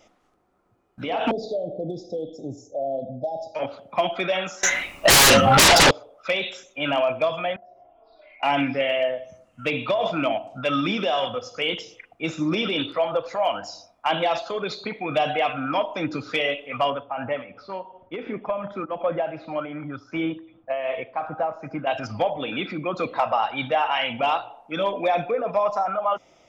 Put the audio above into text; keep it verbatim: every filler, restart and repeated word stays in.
The atmosphere in Kogi State is uh, that of confidence, uh, that of faith in our government, and uh, the governor, the leader of the state, is leading from the front, and he has told his people that they have nothing to fear about the pandemic. So if you come to Lokoja this morning, you see uh, a capital city that is bubbling. If you go to Kaba, Ida, Aingba, you know, we are going about our normal